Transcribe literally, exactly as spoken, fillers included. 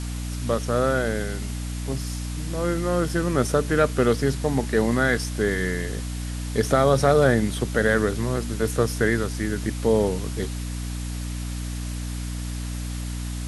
basada en, pues, no, no decir una sátira, pero sí es como que una, este, está basada en superhéroes, ¿no? Es de estas series así de tipo de